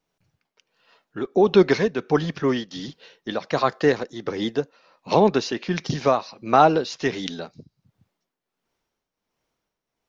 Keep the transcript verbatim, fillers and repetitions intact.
Le haut degré de polyploïdie et leur caractère hybride rendent ces cultivars mâles stériles.